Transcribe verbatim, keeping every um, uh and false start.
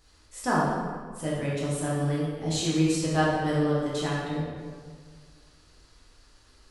"Stop," said Rachel suddenly, as she reached about the middle of the chapter.